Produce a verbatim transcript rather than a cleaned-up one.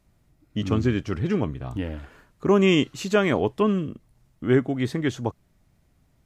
이 전세 대출을 해준 겁니다. 예. 그러니 시장에 어떤 왜곡이 생길 수밖에